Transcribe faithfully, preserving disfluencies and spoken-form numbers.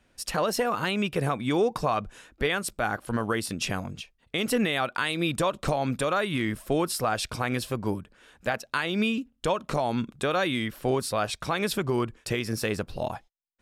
Tell us how Amy can help your club bounce back from a recent challenge. Enter now at amy.com.au forward slash clangers for good. That's amy.com.au forward slash clangers for good. T's and C's apply.